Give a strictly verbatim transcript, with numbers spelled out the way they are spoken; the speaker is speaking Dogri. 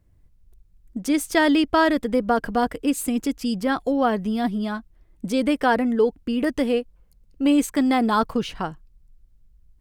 जिस चाल्ली भारत दे बक्ख बक्ख हिस्सें च चीजां होआ 'रदियां हियां जेह्दे कारण लोक पीड़त हे, में इस कन्नै नाखुश हा।